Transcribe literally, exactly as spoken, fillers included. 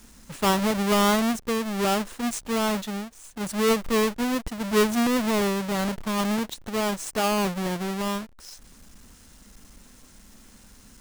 If I had rhymes both rough and stridulous, as were appropriate to the dismal hole down upon which thrust all the other rocks.